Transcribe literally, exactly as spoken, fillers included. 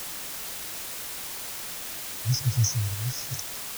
Qu'est-ce que ça sert?